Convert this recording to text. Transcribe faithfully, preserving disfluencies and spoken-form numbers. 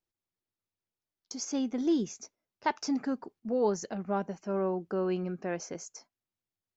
To say the least, Captain Cook was a rather thorough-going empiricist.